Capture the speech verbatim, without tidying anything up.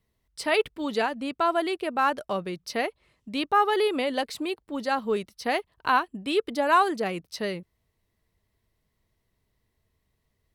छठि पूजा दीपावली के बाद अबैत छै, दीपावलीमे लक्ष्मीक पूजा होइत छै आ दीप जराओल जाइत छै।